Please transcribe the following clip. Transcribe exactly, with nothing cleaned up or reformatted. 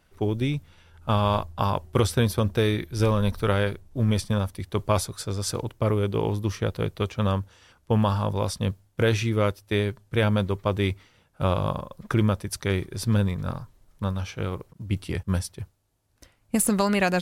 pôdy a, a prostredníctvom tej zelene, ktorá je umiestnená v týchto pásoch, sa zase odparuje do ovzdušia. To je to, čo nám pomáha vlastne prežívať tie priame dopady uh, klimatickej zmeny na, na naše bytie v meste. Ja som veľmi rada,